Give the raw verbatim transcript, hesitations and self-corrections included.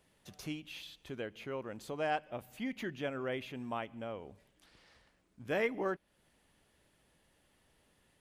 to teach to their children so that a future generation might know. They were